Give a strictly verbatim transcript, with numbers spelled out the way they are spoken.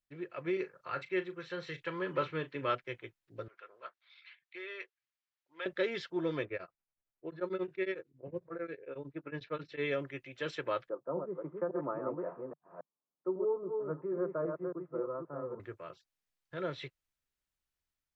जी, अभी आज के एजुकेशन सिस्टम में बस मैं इतनी बात कह के बंद करूँगा कि मैं कई स्कूलों में गया और जब मैं उनके बहुत बड़े अ, उनके प्रिंसिपल से या उनके टीचर से बात करता हूँ कि शिक्षा के मायने क्या हैं, तो वो रटी-रटाई सी कुछ परिभाषा है उनके पास, है ना? शिक